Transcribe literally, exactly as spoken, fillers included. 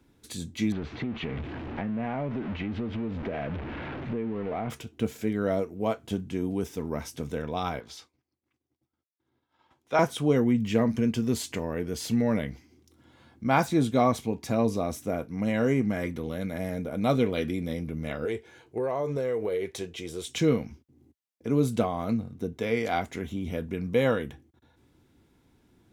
to Jesus' teaching. And now that Jesus was dead, they were left to figure out what to do with the rest of their lives. That's where we jump into the story this morning. Matthew's Gospel tells us that Mary Magdalene and another lady named Mary were on their way to Jesus' tomb. It was dawn, the day after he had been buried.